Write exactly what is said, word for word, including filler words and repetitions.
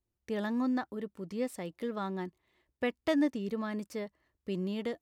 തിളങ്ങുന്ന ഒരു പുതിയ സൈക്കിൾ വാങ്ങാൻ പെട്ടെന്ന് തീരുമാനിച്ച് പിന്നീട്